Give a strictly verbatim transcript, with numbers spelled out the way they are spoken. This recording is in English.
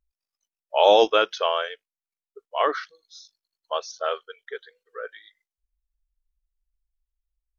All that time, the Martians must have been getting ready.